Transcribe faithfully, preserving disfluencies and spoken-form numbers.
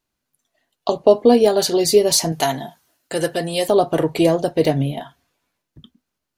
Al poble hi ha l'església de Santa Anna, que depenia de la parroquial de Peramea.